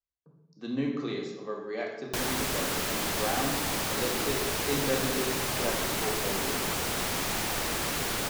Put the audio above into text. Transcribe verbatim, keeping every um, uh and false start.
The nucleus of a reactive nucleus is brown, elliptic, indented, flexible organ.